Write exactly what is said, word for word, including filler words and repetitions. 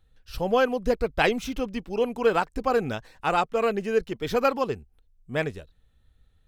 সময়ের মধ্যে একটা টাইমশিট অবধি পূরণ করে রাখতে পারেন না আর আপনারা নিজেদেরকে পেশাদার বলেন? ম্যানেজার